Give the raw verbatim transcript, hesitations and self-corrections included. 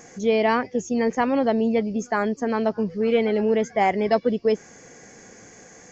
Gera che si innalzavano da miglia di distanza andando a confluire nelle mura esterne e dopo di queste